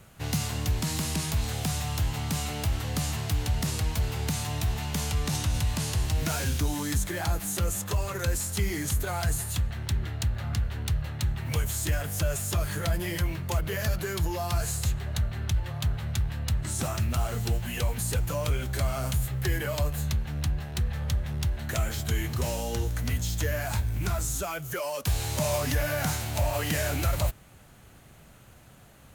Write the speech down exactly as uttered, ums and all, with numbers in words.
На льду искрятся скорость и страсть. Мы в сердце сохраним победы власть. За Нарву бьемся только вперед. Каждый гол к мечте нас зовет. Ое, ое, Нарва.